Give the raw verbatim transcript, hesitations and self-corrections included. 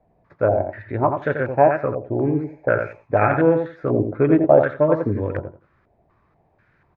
Die Hauptstadt des Herzogtums, das dadurch zum Königreich Preußen wurde.